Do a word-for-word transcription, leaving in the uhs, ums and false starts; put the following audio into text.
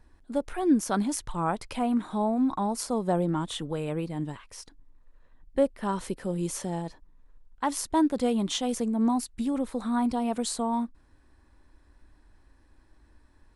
The prince, on his part, came home also very much wearied and vexed. "Becafico," he said, "I've spent the day in chasing the most beautiful hind I ever saw.